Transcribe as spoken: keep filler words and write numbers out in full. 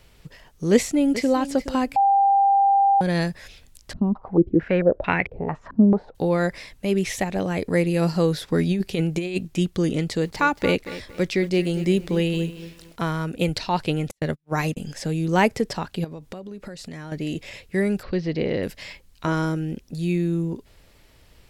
listening, listening to lots to of podcasts, want to talk with your favorite podcast host or maybe satellite radio host where you can dig deeply into a topic, topic but you're but digging, you're digging deeply, deeply um, in talking instead of writing. So you like to talk, you have a bubbly personality, you're inquisitive, um, you